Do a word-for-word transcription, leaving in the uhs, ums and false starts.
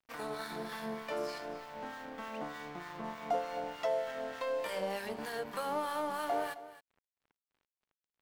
There in the bar.